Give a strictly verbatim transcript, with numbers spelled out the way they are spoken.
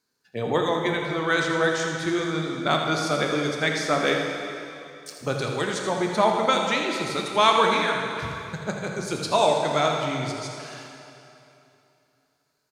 And we're going to get into the resurrection too, not this Sunday, I believe it's next Sunday. But uh, we're just going to be talking about Jesus. That's why we're here, is to talk about Jesus.